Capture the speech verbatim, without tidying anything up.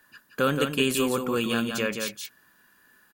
turned the case over to a young judge.